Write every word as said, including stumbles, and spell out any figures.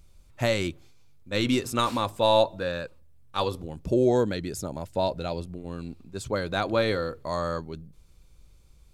hey, maybe it's not my fault that I was born poor. Maybe it's not my fault that I was born this way or that way, or, or with